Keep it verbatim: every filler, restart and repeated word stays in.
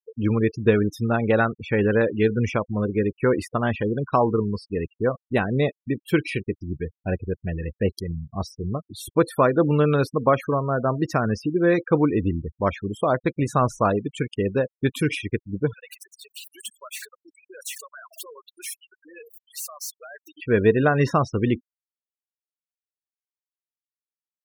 Cumhuriyeti Devleti'nden gelen şeylere geri dönüş yapmaları gerekiyor. İstenen şeylerin kaldırılması gerekiyor. Yani bir Türk şirketi gibi hareket etmeleri bekleniyor aslında. Spotify'da bunların arasında başvuranlardan bir tanesiydi ve kabul edildi başvurusu. Artık lisans sahibi Türkiye'de bir Türk şirketi gibi hareket edecek. Rütük Başkanı bugün bir açıklama yaptı. Ortada şu gibi lisans verdi. Ve verilen lisansla birlikte